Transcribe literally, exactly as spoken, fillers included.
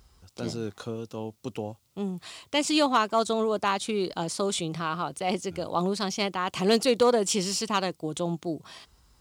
但是科都不多。嗯，但是幼华高中如果大家去呃搜寻它哈，在这个网络上，现在大家谈论最多的其实是它的国中部。